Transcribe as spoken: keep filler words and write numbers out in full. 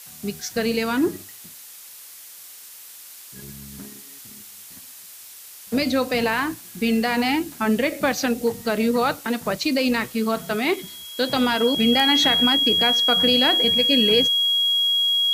Mix કરી લેવાનું। તમે જો પહેલાં ભીંડાને હંડ્રેડ પર્સન્ટ કૂક કર્યું હોત અને પછી દહીં નાખ્યું હોત તમે, તો તમારું ભીંડાના શાકમાં તીખાશ પકડી લત, એટલે કે લેસ